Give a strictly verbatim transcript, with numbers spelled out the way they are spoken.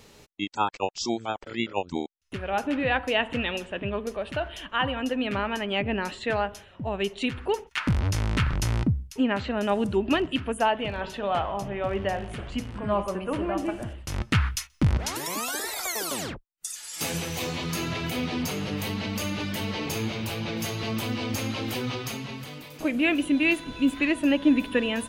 I tako čuva prirodu. Vjerovatno je bio jako jeftin, ne mogu setim koliko je koštao, ali onda mi je mama na njega našila ovaj čipku i našila novu dugman i pozadi je našila ovaj, ovaj deli sa čipkom. Mnogo mi se dopada. Koji bio, mislim, bio inspirisan nekim viktorijanskim